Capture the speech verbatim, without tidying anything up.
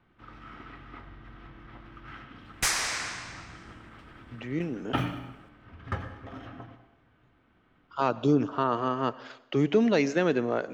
Düğün mü? Ha dün ha ha ha. Duydum da izlemedim.